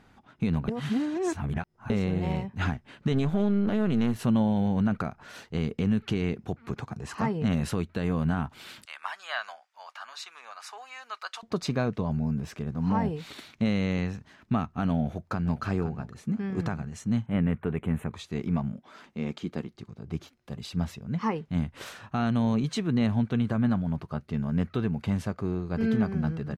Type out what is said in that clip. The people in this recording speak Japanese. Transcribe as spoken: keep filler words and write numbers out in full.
いうのが、サビラ。えー、はい。で、日本のようにね、その、なんか、えー、エヌケー ポップとかですか、はい、えー、そういったような、えー、マニアの楽しむような、そういうのとはちょっと違うとは思うんですけれども、はい、えー、まあ、あの、北韓の歌謡がですね、うん、歌がですね、ネットで検索して今も、えー、聞いたりっていうことはできたりしますよね。はい。えー、あの、一部ね、本当にダメなものとかっていうのはネットでも検索ができなくなってたり